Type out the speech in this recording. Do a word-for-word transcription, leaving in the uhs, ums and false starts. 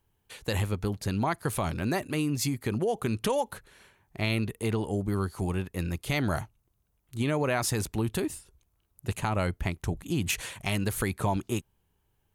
that have a built-in microphone, and that means you can walk and talk and it'll all be recorded in the camera. You know what else has Bluetooth? The Cardo PackTalk Edge and the Freecom X.